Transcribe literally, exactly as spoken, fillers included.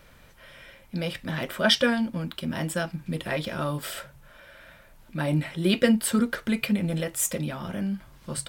Ich möchte mir heute vorstellen und gemeinsam mit euch auf mein Leben zurückblicken in den letzten Jahren, was